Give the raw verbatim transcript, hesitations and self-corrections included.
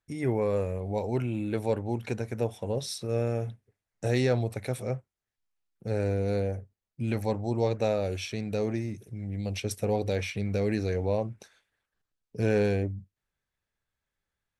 إيه و... واقول ليفربول كده كده وخلاص. آه، هي متكافئة. آه، ليفربول واخدة عشرين دوري، مانشستر واخدة عشرين دوري زي بعض. آه،